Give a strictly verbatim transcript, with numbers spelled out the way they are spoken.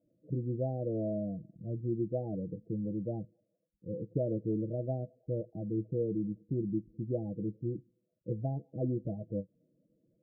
criticare, a giudicare, perché in verità eh, è chiaro che il ragazzo ha dei seri disturbi psichiatrici e va aiutato.